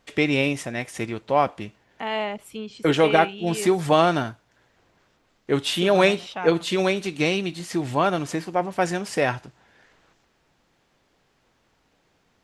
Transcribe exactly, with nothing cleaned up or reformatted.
experiência, né, que seria o top, É, sim, eu X P, jogar com isso. Sylvana. Eu tinha um, Silvana é end, eu tinha chato. um endgame de Sylvana, não sei se eu tava fazendo certo.